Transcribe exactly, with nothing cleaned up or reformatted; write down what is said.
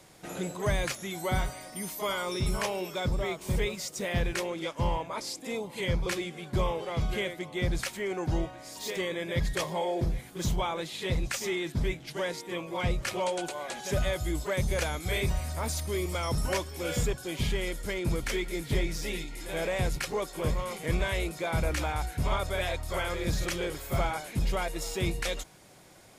Congrats, D-Rock, you finally home. Got big face tatted on your arm. I still can't believe he gone. Can't forget his funeral, standing next to Hov. Miss Wallace shedding tears, big dressed in white clothes. To every record I make, I scream out Brooklyn, sipping champagne with Big and Jay-Z. Now that's Brooklyn, and I ain't gotta lie, my background is solidified. Tried to say X